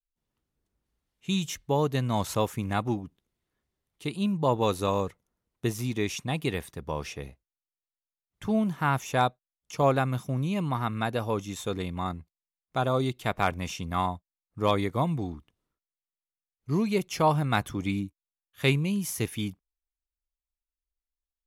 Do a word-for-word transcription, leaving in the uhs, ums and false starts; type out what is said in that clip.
هیچ باد ناصافی نبود که این بابازار به زیرش نگرفته باشه. تو اون هفت شب چالم خونی محمد حاجی سلیمان برای کپرنشینا رایگان بود. روی چاه متوری خیمه‌ای سفید